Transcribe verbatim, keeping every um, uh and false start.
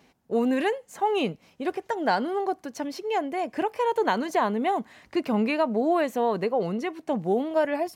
오늘은 성인 이렇게 딱 나누는 것도 참 신기한데 그렇게라도 나누지 않으면 그 경계가 모호해서 내가 언제부터 무언가를 할 수